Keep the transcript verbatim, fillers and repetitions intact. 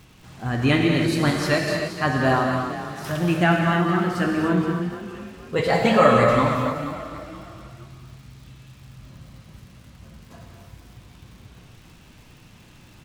Uh, the engine is a Slant six, has about seventy thousand miles on it, seventy-one, which I think are original.